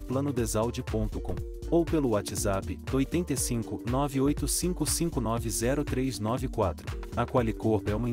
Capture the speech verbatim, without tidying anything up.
plano desalde ponto com, ou pelo WhatsApp oito cinco, nove oito cinco cinco nove zero três nove quatro. A Qualicorp é uma